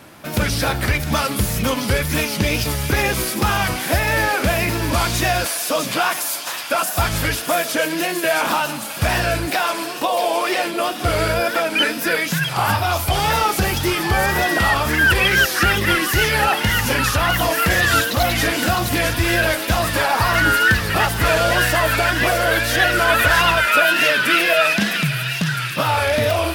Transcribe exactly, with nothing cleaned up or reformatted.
Frischer kriegt man's nun wirklich nicht. Bismarck, Hering, Rotches und Lachs. Das Backfischbrötchen in der Hand. Wellen, Gambojen und Möwen in Sicht. Aber Vorsicht, die Möwen haben dich im Visier. Sind scharf auf Fischbrötchen, klaut dir direkt aus der Hand. Pass bloß auf dein Brötchen, auf warten wir dir. Bei uns